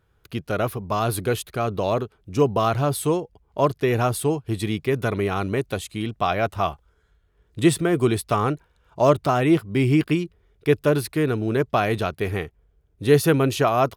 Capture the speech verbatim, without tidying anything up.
کی طرف بازگشت کا دور جو بارہ سو اور تیرہ سو ہجری کے درمیان میں تشکیل پایا تھا جس میں گلستان اور تاریخ بیہقی کے طرز کے نمونے پائے جاتے ہیں جیسے منشآت